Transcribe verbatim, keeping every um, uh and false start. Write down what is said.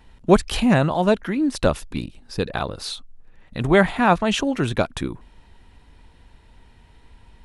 "What can all that green stuff be?" said Alice. "And where have my shoulders got to?"